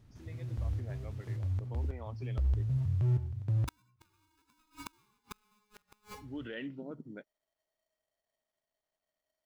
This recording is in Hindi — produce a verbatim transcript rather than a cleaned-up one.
लेंगे तो काफी महंगा पड़ेगा, तो कहूँ कहीं और से लेना पड़ेगा। वो रेंट बहुत